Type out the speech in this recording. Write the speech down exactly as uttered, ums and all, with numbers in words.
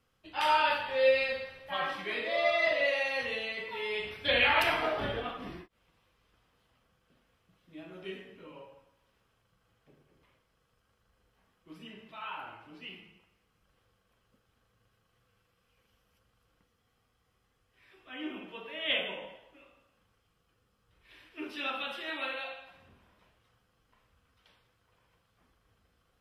A te, facci vedere le tette. Mi hanno detto, così impari, così. Ma io non potevo, non ce la facevo, era...